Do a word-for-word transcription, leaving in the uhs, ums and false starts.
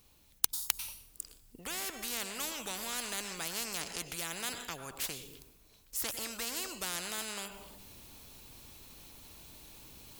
Dwebia nom bɔ ho anan mayanya aduanan awɔtwe. Se mbenyin baanan no